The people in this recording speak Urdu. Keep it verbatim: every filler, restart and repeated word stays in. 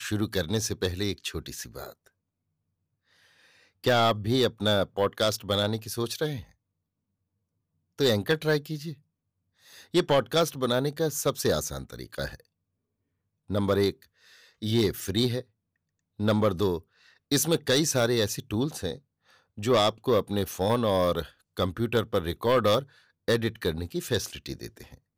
شروع کرنے سے پہلے ایک چھوٹی سی بات، کیا آپ بھی اپنا پوڈ کاسٹ بنانے کی سوچ رہے ہیں؟ تو اینکر ٹرائی کیجیے۔ یہ پوڈ کاسٹ بنانے کا سب سے آسان طریقہ ہے۔ نمبر ایک، یہ فری ہے۔ نمبر دو، اس میں کئی سارے ایسے ٹولز ہیں جو آپ کو اپنے فون اور کمپیوٹر پر ریکارڈ اور ایڈٹ کرنے کی فیسلٹی دیتے ہیں۔